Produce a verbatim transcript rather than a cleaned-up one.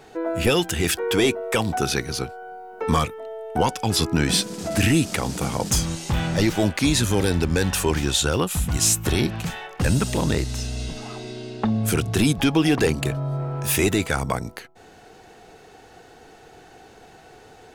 Geld heeft twee kanten, zeggen ze. Maar wat als het nu eens drie kanten had? En je kon kiezen voor rendement voor jezelf, je streek en de planeet. Verdriedubbel je denken. V D K Bank.